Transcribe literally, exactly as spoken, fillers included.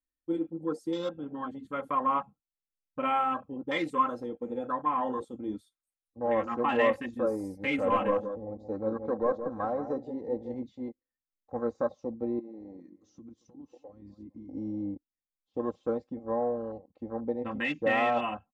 com você, meu irmão, a gente vai falar pra, por dez horas aí. Eu poderia dar uma aula sobre isso. Nossa, uma palestra de aí, seis cara, horas. Eu gosto muito disso aí, mas o que eu gosto mais é de, é de a gente conversar sobre, sobre soluções e, e soluções que vão, que vão beneficiar. Também tem, ó.